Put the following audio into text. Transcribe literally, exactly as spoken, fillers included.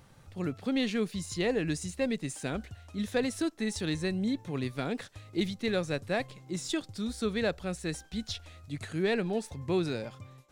Pour le premier jeu officiel, le système était simple, il fallait sauter sur les ennemis pour les vaincre, éviter leurs attaques et surtout sauver la princesse Peach du cruel monstre Bowser.